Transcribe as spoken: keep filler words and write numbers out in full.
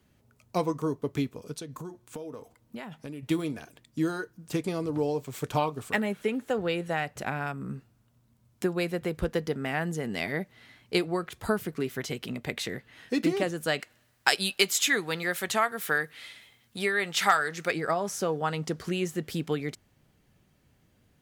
of a group of people. It's a group photo. Yeah. And you're doing that. You're taking on the role of a photographer. And I think the way that um, the way that they put the demands in there, it worked perfectly for taking a picture. It did. Because it's like, it's true. When you're a photographer, you're in charge, but you're also wanting to please the people you're